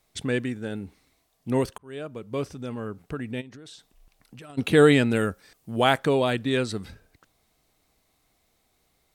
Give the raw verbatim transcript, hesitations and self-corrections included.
maybe than North Korea, but both of them are pretty dangerous. John Kerry and their wacko ideas of